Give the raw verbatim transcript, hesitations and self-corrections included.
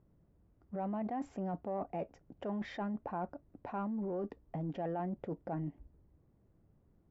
Ramada Singapore at Zhongshan Park, Palm Road and Jalan Tukang.